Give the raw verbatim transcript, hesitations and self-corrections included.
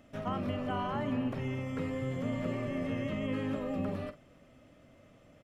I'm in line.